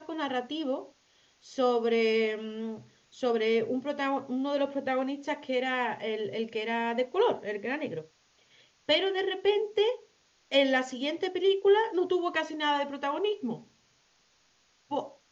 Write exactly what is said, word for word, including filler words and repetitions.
narrativo sobre, sobre un uno de los protagonistas que era el, el que era de color, el que era negro. Pero de repente, en la siguiente película no tuvo casi nada de protagonismo.